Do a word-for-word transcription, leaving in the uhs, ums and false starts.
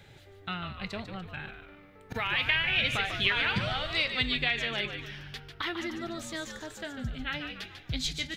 Um, I don't love that. Fry Guy is a hero? I love it when you guys are like, I was in Little Sales Custom and I and she did the